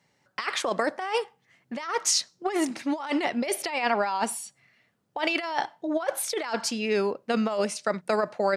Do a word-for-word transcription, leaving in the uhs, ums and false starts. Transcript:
actual birthday, that was one Miss Diana Ross. Juanita, what stood out to you the most from the report?